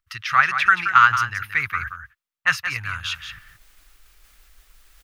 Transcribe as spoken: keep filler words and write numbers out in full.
to try to turn the odds in their favor. Espionage.